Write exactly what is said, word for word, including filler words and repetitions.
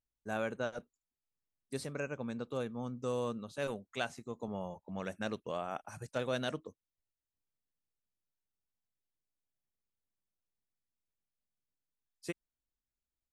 La verdad, yo siempre recomiendo a todo el mundo, no sé, un clásico como, como lo es Naruto. ¿Ha- ¿Has visto algo de Naruto? Sí,